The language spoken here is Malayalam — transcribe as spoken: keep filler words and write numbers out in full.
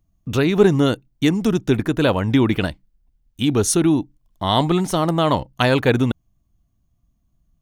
ഡ്രൈവർ ഇന്ന് എന്തൊരു തിടുക്കത്തിലാ വണ്ടി ഓടിക്കണേ. ഈ ബസ് ഒരു ആംബുലൻസ് ആണെന്നാണോ അയാൾ കരുതുന്നെ ?